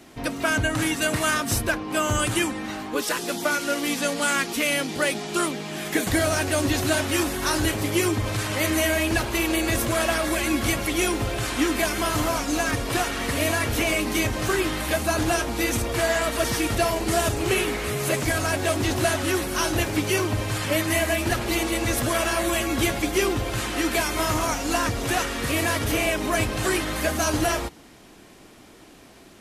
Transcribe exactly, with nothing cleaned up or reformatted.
Can find the reason why I'm stuck on you. Wish I could find the reason why I can't break through. Cause girl, I don't just love you, I live for you. And there ain't nothing in this world I wouldn't give for you. You got my heart locked up and I can't get free. Cause I love this girl but she don't love me. Say girl, I don't just love you, I live for you. And there ain't nothing in this world I wouldn't give for you. You got my heart locked up and I can't break free. Cause I love